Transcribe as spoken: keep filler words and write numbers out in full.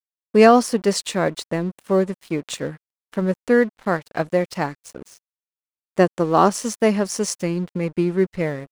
We also discharge them for the future from a third part of their taxes, that the losses they have sustained may be repaired,